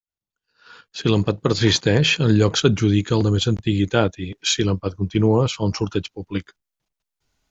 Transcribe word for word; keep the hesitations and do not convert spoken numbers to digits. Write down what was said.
Si l'empat persisteix, el lloc s'adjudica al de més antiguitat i, si l'empat continua, es fa un sorteig públic.